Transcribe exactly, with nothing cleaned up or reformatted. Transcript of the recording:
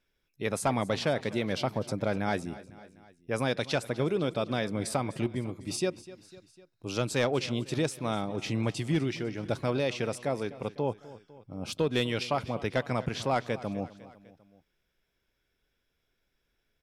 И это самая большая академия шахмат Центральной Азии. Я знаю, я так часто говорю, но это одна из моих самых любимых бесед. Жансея очень интересно, очень мотивирующе, очень вдохновляюще рассказывает про то, что для нее шахматы и как она пришла к этому.